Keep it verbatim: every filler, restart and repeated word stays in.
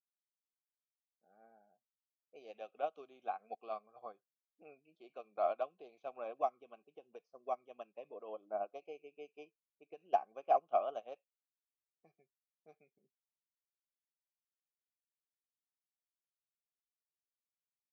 À, cái vậy đợt đó tôi đi lặn một lần rồi, ừm, cái chỉ cần đợi đóng tiền xong rồi nó quăng cho mình cái chân vịt, xong quăng cho mình cái bộ đồ là cái cái cái cái cái cái kính lặn với cái ống thở là hết.